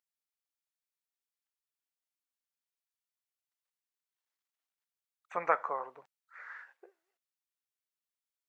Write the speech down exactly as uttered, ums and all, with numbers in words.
Son d'accordo.